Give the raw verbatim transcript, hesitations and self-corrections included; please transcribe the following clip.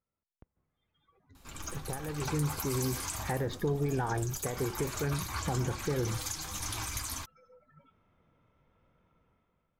The television series had a storyline that is different from the film.